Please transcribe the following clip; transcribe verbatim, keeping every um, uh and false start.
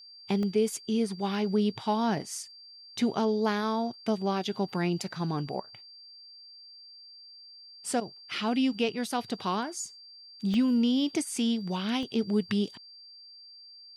And this is why we pause, to allow the logical brain to come on board. So how do you get yourself to pause? You need to see why it would be